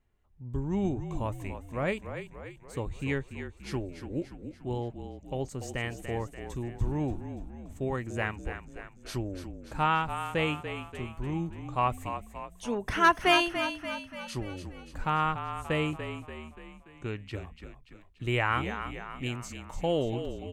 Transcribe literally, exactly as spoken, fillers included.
brew coffee, right? So here, 煮 will also stand for to brew. For example, 煮咖啡 to brew coffee. 煮咖啡 煮咖啡 Good job. 凉 means cold